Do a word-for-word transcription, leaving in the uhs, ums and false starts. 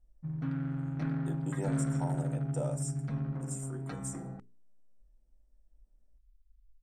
It begins calling at dusk, its frequency